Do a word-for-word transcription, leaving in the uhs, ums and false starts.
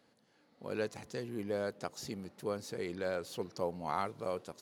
ولا تحتاج إلى تقسيم التوانسة إلى سلطة ومعارضة